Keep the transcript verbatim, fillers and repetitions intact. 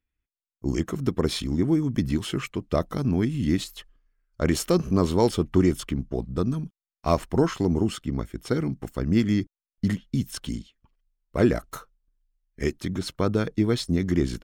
Лыков допросил его и убедился, что так оно и есть. Арестант назвался турецким подданным, а в прошлом русским офицером по фамилии Ильицкий, поляк. Эти господа и во сне грезят